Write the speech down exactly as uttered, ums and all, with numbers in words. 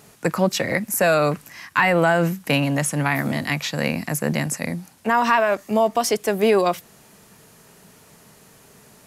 the culture. So I love being in this environment, actually, as a dancer. Now I have a more positive view of